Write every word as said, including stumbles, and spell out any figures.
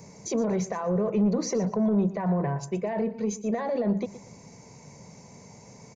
Un restauro indusse la comunità monastica a ripristinare l'antica